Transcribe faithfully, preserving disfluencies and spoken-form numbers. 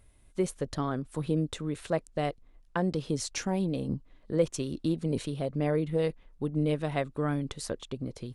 this the time for him to reflect that under his training, Letty, even if he had married her, would never have grown to such dignity.